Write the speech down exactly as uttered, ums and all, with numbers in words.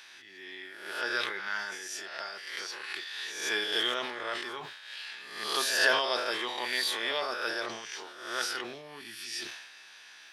y fallas renales, hepáticas, porque se deteriora muy rápido. Entonces ya no batalló con eso, iba a batallar mucho, iba a ser muy difícil.